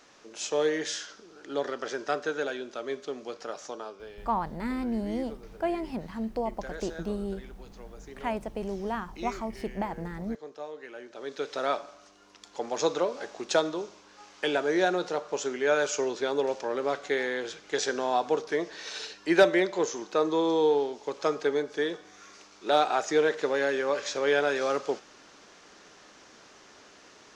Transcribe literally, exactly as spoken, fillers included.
Sois los representantes del ayuntamiento en vuestras zonas de ก่อนหน้านี้ก็ยังเห็นทำตัวปกติดีใครจะไปรู้ล่ะว่าเขาคิดแบบนั้น con vosotros escuchando en la medida de nuestras posibilidades solucionando los problemas que que se nos aporten y también consultando constantemente las acciones que vaya a llevar, se vayan a llevar por